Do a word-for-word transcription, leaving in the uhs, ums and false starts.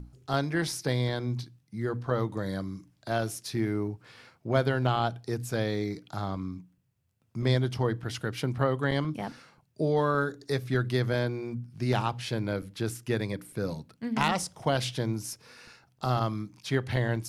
understand your program as to whether or not it's a um, mandatory prescription program, yep. or if you're given the option of just getting it filled. Mm-hmm. Ask questions um, to your parents